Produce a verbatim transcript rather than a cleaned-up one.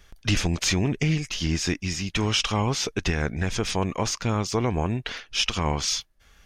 Die Funktion erhielt Jesse Isidor Strauß, der Neffe von Oskar Solomon Strauß.